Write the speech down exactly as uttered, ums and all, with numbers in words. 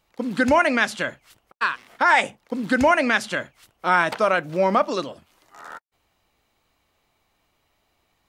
Good morning, Master. Ah, hi. Good morning, Master. I thought I'd warm up a little.